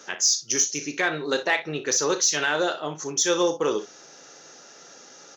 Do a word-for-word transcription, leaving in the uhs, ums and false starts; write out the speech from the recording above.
justificant la tècnica seleccionada en funció del producte.